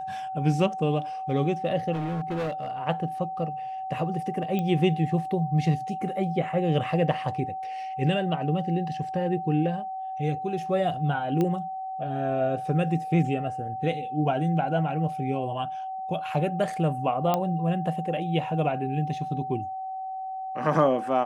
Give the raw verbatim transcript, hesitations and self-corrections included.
بالضبط والله، ولو جيت في آخر اليوم كده قعدت تفكّر، تحاول تفتكر أي فيديو شُفته، مش هتفتكر أي حاجة غير حاجة ضحّكتك، إنّما المعلومات اللي أنت شُفتها دي كلّها، هي كل شوية معلومة آآ في مادة فيزيا مثلًا، تلاقي وبعدين بعدها معلومة في رياضة مع ك حاجات داخلة في بعضها وأن ولا أنت فاكر أي حاجة بعد اللي أنت شُفته ده كلّه. آه، ف